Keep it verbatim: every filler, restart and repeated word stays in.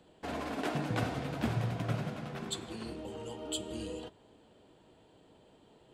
To be or not to be.